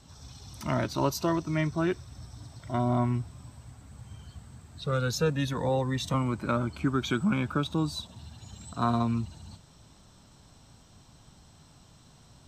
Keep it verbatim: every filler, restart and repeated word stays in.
Alright, so let's start with the main plate. Um, so as I said, these are all restoned with uh, cubic zirconia crystals. Um,